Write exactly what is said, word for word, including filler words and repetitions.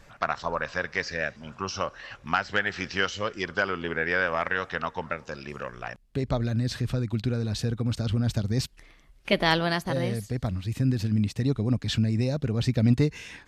para favorecer que sea incluso más beneficioso irte a la librería de barrio que no comprarte el libro online. Pepa Blanes, jefa de Cultura de la SER, ¿cómo estás? Buenas tardes. ¿Qué tal? Buenas tardes. Eh, Pepa, nos dicen desde el Ministerio que bueno, que es una idea, pero básicamente